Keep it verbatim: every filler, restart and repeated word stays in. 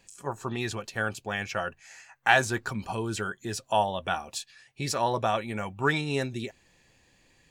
for, for me is what Terrence Blanchard as a composer is all about. He's all about, you know, bringing in the